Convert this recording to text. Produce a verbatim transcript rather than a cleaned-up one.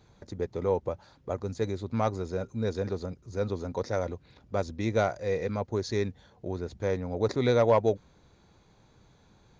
phakathi bedolobha baqinisekisa ukuthi makuze kunezenzo zenzo zenkohlakalo bazibika emaphoyiseni ukuze siphenywe ngokwehluleka kwabo